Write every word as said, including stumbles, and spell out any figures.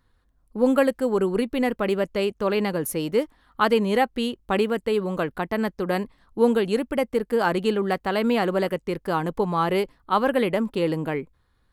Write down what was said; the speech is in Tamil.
உங்களுக்கு ஒரு உறுப்பினர் படிவத்தை தொலைநகல் செய்து, அதை நிரப்பி, படிவத்தை உங்கள் கட்டணத்துடன் உங்கள் இருப்பிடத்திற்கு அருகிலுள்ள தலைமை அலுவலகத்திற்கு அனுப்புமாறு அவர்களிடம் கேளுங்கள்.